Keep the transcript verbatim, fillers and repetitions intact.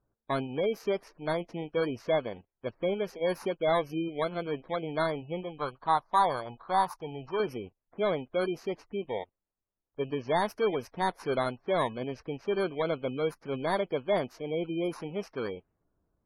On May sixth, nineteen thirty-seven, the famous airship L Z one twenty-nine Hindenburg caught fire and crashed in New Jersey, killing thirty-six people. The disaster was captured on film and is considered one of the most dramatic events in aviation history.